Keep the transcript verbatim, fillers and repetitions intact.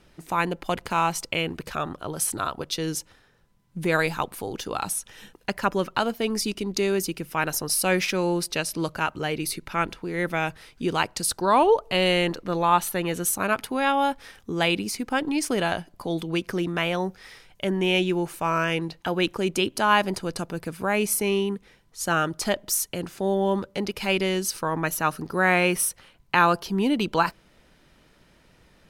find the podcast and become a listener, which is very helpful to us. A couple of other things you can do is you can find us on socials. Just look up Ladies Who Punt wherever you like to scroll. And the last thing is to sign up to our Ladies Who Punt newsletter called Weekly Mail. In there you will find a weekly deep dive into a topic of racing, some tips and form indicators from myself and Grace, our community Black